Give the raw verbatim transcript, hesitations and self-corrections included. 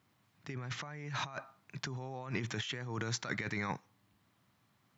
They might find it hard to hold on if the shareholders start getting out.